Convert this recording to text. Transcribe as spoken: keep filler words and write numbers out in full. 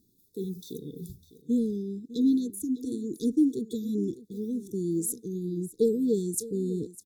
Thank you. Yeah, I mean, it's something, I think, again, all of these are areas where